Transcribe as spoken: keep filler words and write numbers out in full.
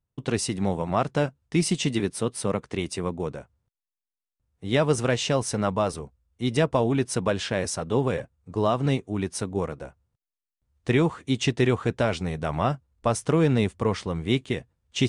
Утро седьмого марта тысяча девятьсот сорок третьего года. Я возвращался на базу, идя по улице Большая Садовая, главной улице города. Трех- и четырехэтажные дома, построенные в прошлом веке, частично